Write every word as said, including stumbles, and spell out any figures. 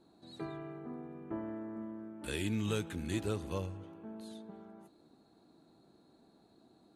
Eindelijk nietig word.